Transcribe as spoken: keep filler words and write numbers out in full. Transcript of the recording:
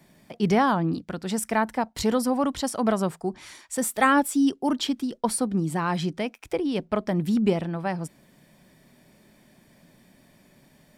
ideální, protože zkrátka při rozhovoru přes obrazovku se ztrácí určitý osobní zážitek, který je pro ten výběr nového